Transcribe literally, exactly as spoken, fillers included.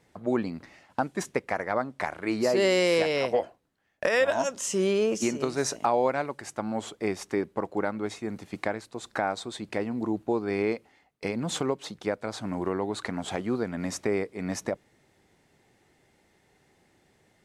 bullying. Antes te cargaban carrilla sí. y se acabó. Era, ¿no? Sí, sí. Y entonces sí. ahora lo que estamos este, procurando es identificar estos casos y que haya un grupo de eh, no solo psiquiatras o neurólogos que nos ayuden en este, en este